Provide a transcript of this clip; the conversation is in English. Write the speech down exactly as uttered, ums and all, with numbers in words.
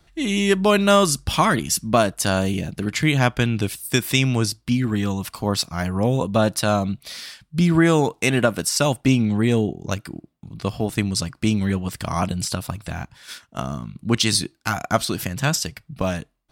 Your boy knows parties, but uh, yeah, the retreat happened. The, the theme was Be Real, of course, eye roll, but um, Be Real in and of itself, being real, like the whole theme was like being real with God and stuff like that, um, which is absolutely fantastic. But